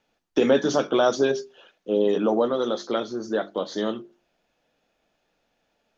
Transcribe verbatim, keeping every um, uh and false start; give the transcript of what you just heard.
te metes a clases, eh, lo bueno de las clases de actuación